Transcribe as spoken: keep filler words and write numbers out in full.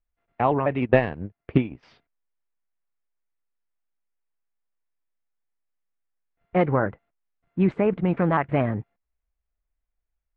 Alrighty then, peace. Edward, you saved me from that van.